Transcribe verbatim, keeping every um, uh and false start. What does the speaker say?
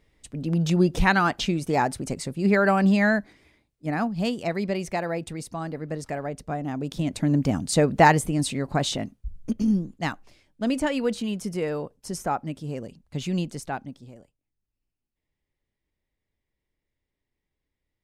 We, we cannot choose the ads we take. So if you hear it on here, you know, hey, everybody's got a right to respond. Everybody's got a right to buy an ad. We can't turn them down. So that is the answer to your question. Now, let me tell you what you need to do to stop Nikki Haley, because you need to stop Nikki Haley.